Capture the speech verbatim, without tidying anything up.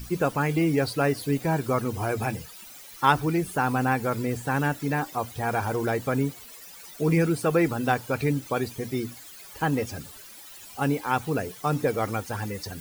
कि तपाईँले यसलाई स्वीकार गर्नुभयो भने आफूले सामना गर्ने सानातिना अप्ठ्याराहरूलाई पनि उनीहरू सबैभन्दा कठिन परिस्थिति ठान्नेछन् अनि आफूलाई अन्त्य गर्न चाहनेछन्।